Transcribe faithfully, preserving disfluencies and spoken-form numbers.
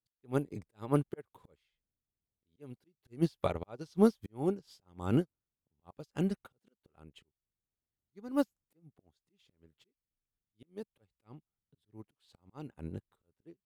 تِمن اقدامن پیٹھ خۄش یم تُہۍ دوٚیمِس پروازس منٛز میون سامانہٕ واپس اننہٕ خٲطرٕ تُلان چھِو، یمن منٛز تِم پونسہٕ تہِ شٲمل چھِ یم مےٚ تۄہہ تام ضرورتک سامان اننہٕ خٲطرٕ